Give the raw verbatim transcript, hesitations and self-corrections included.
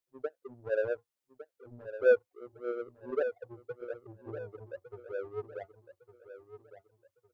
بدأ المباريات بدأ المباريات بدأ الحديث